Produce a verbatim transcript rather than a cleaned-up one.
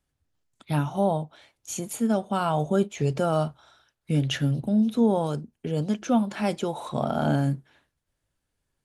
然后其次的话，我会觉得远程工作人的状态就很